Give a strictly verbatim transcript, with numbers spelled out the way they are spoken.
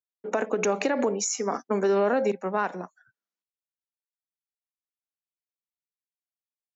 Il parco giochi era buonissima, non vedo l'ora di riprovarla.